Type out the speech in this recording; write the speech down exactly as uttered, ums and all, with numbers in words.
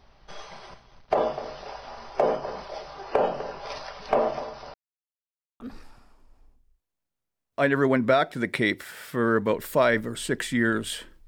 I never went back to the Cape for about five or six years.